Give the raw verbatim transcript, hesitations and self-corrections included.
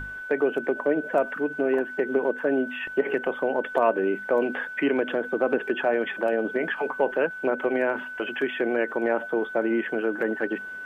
tego, że do końca trudno jest jakby ocenić, jakie to są odpady i stąd firmy często zabezpieczają się, dając większą kwotę, natomiast rzeczywiście my jako miasto ustaliliśmy, że w granicach gdzieś